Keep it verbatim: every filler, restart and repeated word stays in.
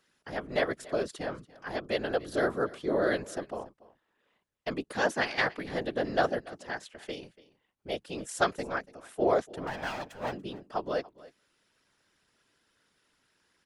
I have never exposed him. I have been an observer pure and simple. And because I apprehended another catastrophe, making something like the fourth to my knowledge, one being public,